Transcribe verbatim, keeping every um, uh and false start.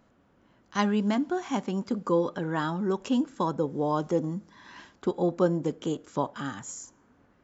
I remember having to go around looking for the warden to open the gate for us